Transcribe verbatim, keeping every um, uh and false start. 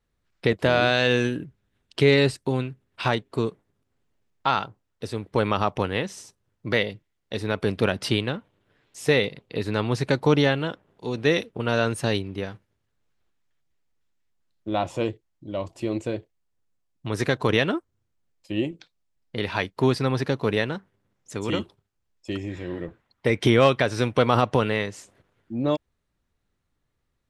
¿Qué Ok. tal? ¿Qué es un haiku? A. Es un poema japonés. B. Es una pintura china. C. Es una música coreana. O D. Una danza india. La C, la opción C. ¿Música coreana? ¿Sí? ¿El haiku es una música coreana? ¿Seguro? Sí, sí, sí, seguro. Te equivocas, es un poema japonés. No.